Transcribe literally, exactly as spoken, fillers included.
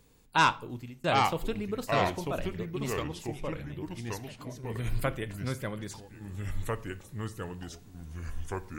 Ah, utilizzare ah, il software libero stava ah, scomparendo. Libero stava scomparendo. scomparendo. Infatti noi stiamo dis- infatti noi stiamo dis- infatti